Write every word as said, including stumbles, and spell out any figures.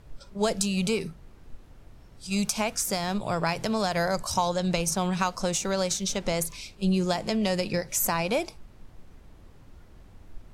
what do you do? You text them or write them a letter or call them based on how close your relationship is, and you let them know that you're excited